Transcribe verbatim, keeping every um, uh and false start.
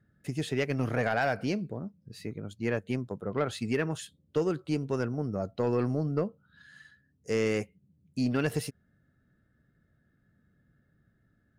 beneficio sería que nos regalara tiempo, ¿no? Es decir, que nos diera tiempo. Pero claro, si diéramos todo el tiempo del mundo a todo el mundo eh, y no necesitamos